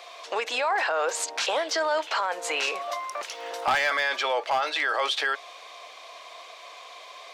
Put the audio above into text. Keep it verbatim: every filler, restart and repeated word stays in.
with your host, Angelo Ponzi. I am Angelo Ponzi, your host here.